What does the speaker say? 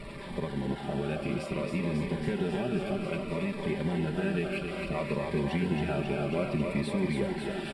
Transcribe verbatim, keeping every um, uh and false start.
رغم محاولات إسرائيل المتكررة لقطع الطريق أمام ذلك عبر توجيه هجمات في سوريا.